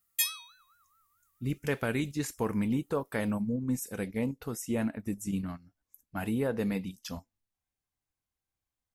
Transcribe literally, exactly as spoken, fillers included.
Li prepariĝis por milito kaj nomumis regento sian edzinon, Maria de Mediĉo.